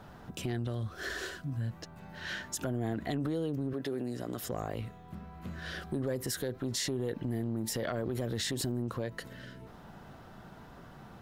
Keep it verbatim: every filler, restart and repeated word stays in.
candle that spun around. And really, we were doing these on the fly. We'd write the script, we'd shoot it, and then we'd say, all right, we got to shoot something quick.